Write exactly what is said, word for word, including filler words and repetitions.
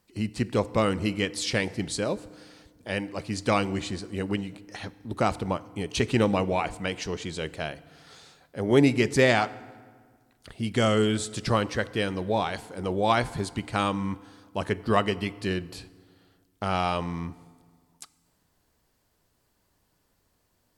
he tipped off Bone, he gets shanked himself. And like his dying wish is, you know, when you have, look after my, you know, check in on my wife, make sure she's okay. And when he gets out, he goes to try and track down the wife, and the wife has become like a drug addicted, um,